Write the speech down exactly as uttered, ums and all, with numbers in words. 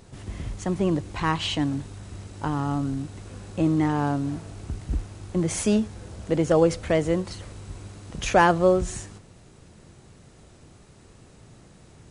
something in the passion, um, in um, in the sea that is always present, the travels,